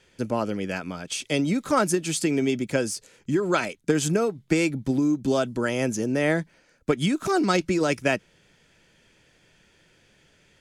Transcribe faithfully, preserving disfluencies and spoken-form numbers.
Doesn't bother me that much. And UConn's interesting to me because you're right. There's no big blue blood brands in there, but UConn might be like that